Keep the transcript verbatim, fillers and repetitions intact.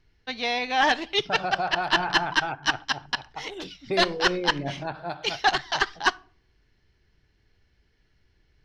llegar. Qué buena.